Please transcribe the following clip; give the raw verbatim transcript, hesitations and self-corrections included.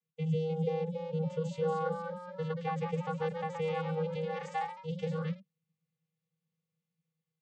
Existe intuición, es lo que hace que esta fantasía muy diversa y que sobre